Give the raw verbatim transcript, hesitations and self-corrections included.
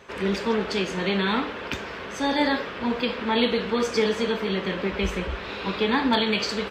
గెలుచుకొని వచ్చాయి సరేనా? సరేరా, ఓకే. మళ్ళీ బిగ్ బాస్ జెలసీగా ఫీల్ అవుతాడు, పెట్టేసి ఓకేనా? మళ్ళీ నెక్స్ట్ వీక్